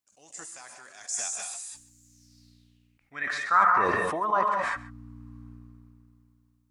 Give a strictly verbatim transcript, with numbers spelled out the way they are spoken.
Ultrafactor X F. When extracted, four life...